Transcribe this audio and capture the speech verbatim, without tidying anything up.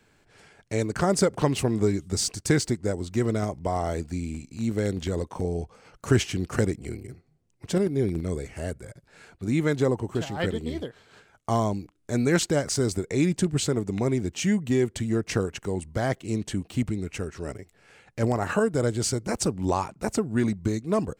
And the concept comes from the, the statistic that was given out by the Evangelical Christian Credit Union, which I didn't even know they had that. But the Evangelical Christian yeah, Credit Union. I didn't either. Um, and their stat says that eighty-two percent of the money that you give to your church goes back into keeping the church running. And when I heard that, I just said, that's a lot. That's a really big number.